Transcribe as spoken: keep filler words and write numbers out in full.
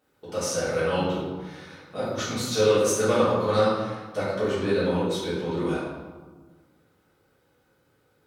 O Tase, Renaultu. Tak už mu střelil Estebana Ocona, tak proč by nemohl uspět podruhé?